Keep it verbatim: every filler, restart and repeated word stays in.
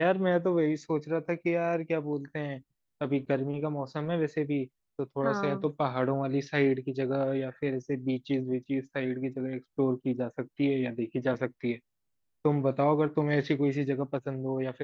यार मैं तो वही सोच रहा था कि यार क्या बोलते हैं, अभी गर्मी का मौसम है वैसे भी, तो थोड़ा सा या हाँ। तो पहाड़ों वाली साइड की जगह या फिर ऐसे बीचेस बीचेस साइड की जगह एक्सप्लोर की जा सकती है या देखी जा सकती है। तुम बताओ अगर तुम्हें ऐसी कोई सी जगह पसंद हो या फिर